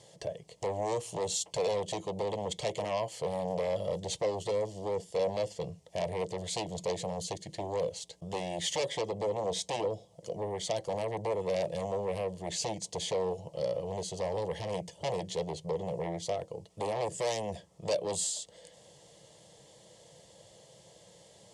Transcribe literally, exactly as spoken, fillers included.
take. The roof was, to the Chico building was taken off and uh, disposed of with uh, Methvin out here at the receiving station on sixty-two West. The structure of the building was steel. We're recycling every bit of that, and we'll have receipts to show uh, when this is all over how many tonnage of this building that we recycled. The only thing that was